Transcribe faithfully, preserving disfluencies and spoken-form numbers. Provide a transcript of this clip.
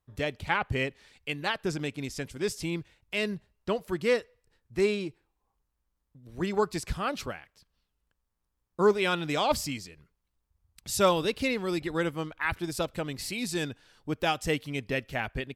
dead cap hit, and that doesn't make any sense for this team. And don't forget, they reworked his contract early on in the offseason. So they can't even really get rid of him after this upcoming season without taking a dead cap hit. And